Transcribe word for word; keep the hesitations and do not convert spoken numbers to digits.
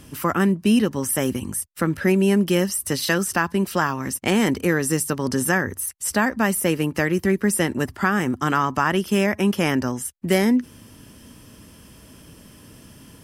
for unbeatable savings. From premium gifts to show-stopping flowers and irresistible desserts, start by saving thirty-three percent with Prime on all body care and candles. Then